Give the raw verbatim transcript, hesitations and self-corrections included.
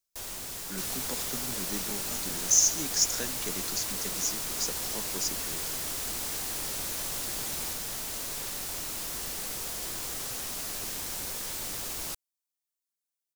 Le comportement de Déborah devient si extrême qu'elle est hospitalisée pour sa propre sécurité.